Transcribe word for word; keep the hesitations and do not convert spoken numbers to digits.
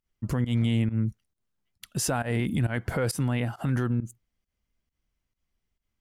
bringing in, say, you know, personally one hundred